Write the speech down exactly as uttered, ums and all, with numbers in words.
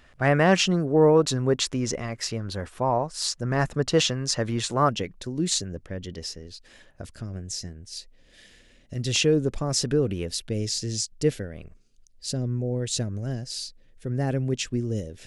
By imagining worlds in which these axioms are false, the mathematicians have used logic to loosen the prejudices of common sense, and to show the possibility of spaces differing, some more, some less, from that in which we live.